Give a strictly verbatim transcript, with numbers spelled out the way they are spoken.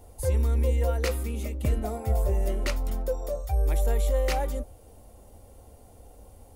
Cima me olha, finge que não me vê, mas tá cheia de